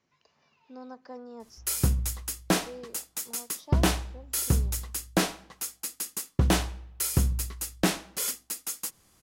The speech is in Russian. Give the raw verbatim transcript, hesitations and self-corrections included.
Ну, наконец-то. Ты молчал все время.